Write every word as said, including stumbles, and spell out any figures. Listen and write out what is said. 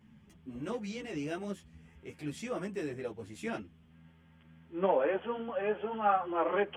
no viene, digamos, exclusivamente desde la oposición. No, es, un, es una, una red